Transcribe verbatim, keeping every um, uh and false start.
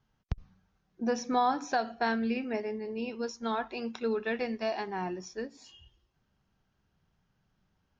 The small subfamily Melininae was not included in their analysis.